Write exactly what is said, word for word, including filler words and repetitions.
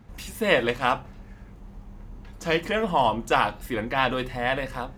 พิเศษเลยครับใช้เครื่องหอมจากศรีลังกาโดยแท้เลยครับ